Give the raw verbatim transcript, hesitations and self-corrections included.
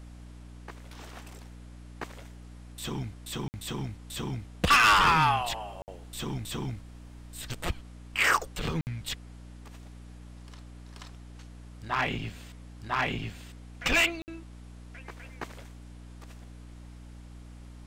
Zoom, zoom, zoom, zoom. Pow! Zoom, zoom. Knife, knife. Cling!